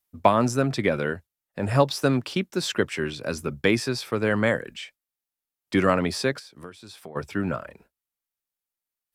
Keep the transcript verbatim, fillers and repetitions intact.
bonds them together, and helps them keep the scriptures as the basis for their marriage. Deuteronomy six, verses four through nine.